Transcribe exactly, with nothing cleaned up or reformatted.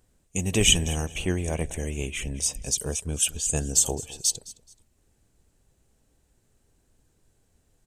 In addition, there are periodic variations as Earth moves within the solar system.